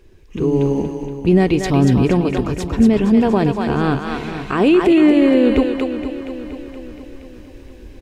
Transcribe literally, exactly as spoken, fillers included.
또 미나리 전 이런 것도 같이 판매를 한다고 하니까 아이들도